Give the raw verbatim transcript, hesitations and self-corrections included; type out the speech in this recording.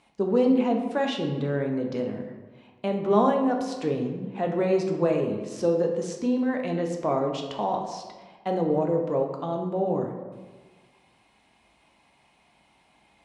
The wind had freshened during the dinner, and blowing upstream had raised waves so that the steamer and its barge tossed and the water broke on board.